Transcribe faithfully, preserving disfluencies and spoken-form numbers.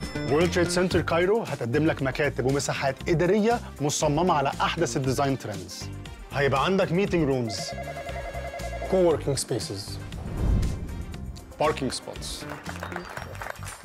وورلد تريد سنتر كايرو هتقدم لك مكاتب ومساحات إدارية مصممة على أحدث الديزاين ترندز. هيبقى عندك ميتنج رومز، كووركينج سبيسز، باركينج سبوتس،